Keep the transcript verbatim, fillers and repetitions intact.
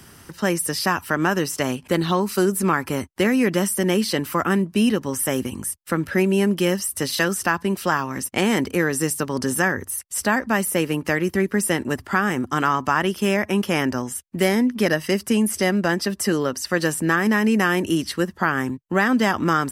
place to shop for Mother's Day than Whole Foods Market. They're your destination for unbeatable savings, from premium gifts to show-stopping flowers and irresistible desserts. Start by saving thirty-three percent with Prime on all body care and candles. Then get a fifteen-stem bunch of tulips for just nine ninety-nine each with Prime. Round out Mom's